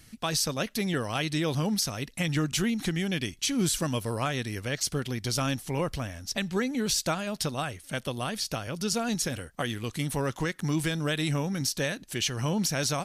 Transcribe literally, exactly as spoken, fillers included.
By selecting your ideal home site and your dream community, choose from a variety of expertly designed floor plans and bring your style to life at the Lifestyle Design Center. Are you looking for a quick move-in ready home instead? Fisher Homes has